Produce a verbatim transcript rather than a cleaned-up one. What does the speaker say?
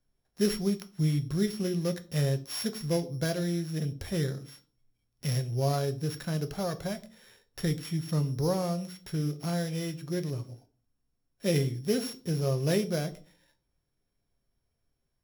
This week we briefly look at six volt batteries in pairs and why this kind of power pack takes you from bronze to Iron Age grid level. Hey, this is a layback